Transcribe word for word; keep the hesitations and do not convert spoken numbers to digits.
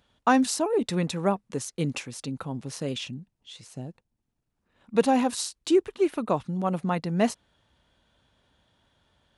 "I'm sorry to interrupt this interesting conversation," she said, "but I have stupidly forgotten one of my domestic..."